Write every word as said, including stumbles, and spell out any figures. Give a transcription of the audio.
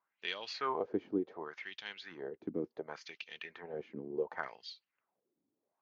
They also officially tour three times a year to both domestic and international locales.